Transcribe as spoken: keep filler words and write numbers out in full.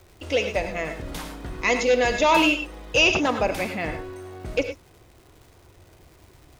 Clinton हैं। Angelina Jolie eight number पे हैं।